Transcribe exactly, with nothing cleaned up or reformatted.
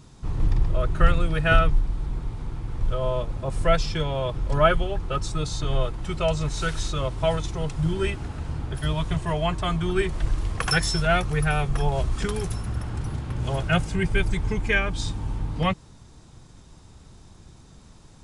Uh, currently we have uh, a fresh uh, arrival. That's this uh, two thousand six uh, Power Stroke dually. If you're looking for a one-ton dually. Next to that we have uh, two uh, F three fifty crew cabs. One